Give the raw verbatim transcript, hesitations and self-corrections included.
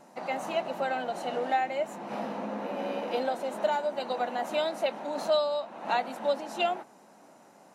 mercancía, que fueron los celulares, eh, en los estrados de Gobernación se puso a disposición.